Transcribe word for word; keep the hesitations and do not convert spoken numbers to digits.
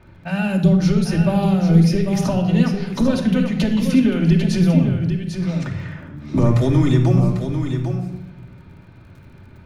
Ah, dans le jeu, c'est ah, pas jeu, c'est extraordinaire. C'est Comment est-ce que toi tu qualifies le, le début de saison, le début de saison bah, pour nous, il est bon. Bah, pour nous, il est bon.